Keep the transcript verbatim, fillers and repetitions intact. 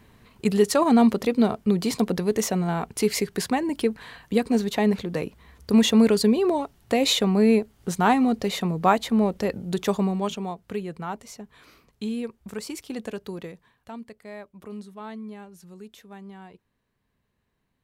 І для цього нам потрібно ну, дійсно подивитися на цих всіх письменників як на звичайних людей. Тому що ми розуміємо те, що ми знаємо, те, що ми бачимо, те, до чого ми можемо приєднатися. І в російській літературі там таке бронзування, звеличування.